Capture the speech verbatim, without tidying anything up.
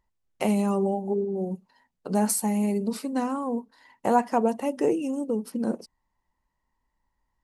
é, ao longo da série. No final, ela acaba até ganhando. No final,